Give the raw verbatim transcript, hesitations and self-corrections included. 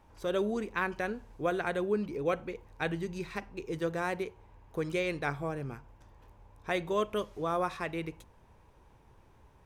so aɗa wuuri an tan walla aɗa wondi e woɗɓe aɗa jogui haqqe e jogade ko jeyenda hoorema hay goto wawa haɗede